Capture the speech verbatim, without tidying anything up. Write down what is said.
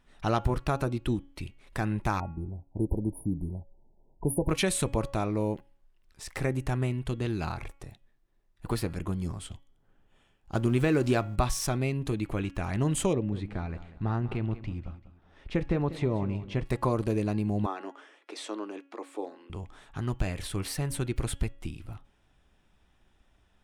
alla portata di tutti, cantabile, riproducibile. Questo processo porta allo screditamento dell'arte, e questo è vergognoso, ad un livello di abbassamento di qualità, e non solo musicale, ma anche emotiva. Certe emozioni, certe corde dell'animo umano, che sono nel profondo, hanno perso il senso di prospettiva.